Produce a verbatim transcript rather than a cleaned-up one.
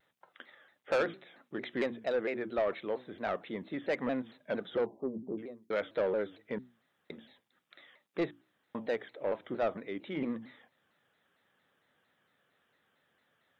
First, we experienced elevated large losses in our P and C segments and absorbed three billion U S dollars in claims. This is the context of two thousand eighteen.